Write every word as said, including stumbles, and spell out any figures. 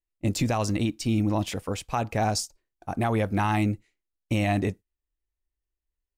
In two thousand eighteen, we launched our first podcast. Uh, now we have nine, and it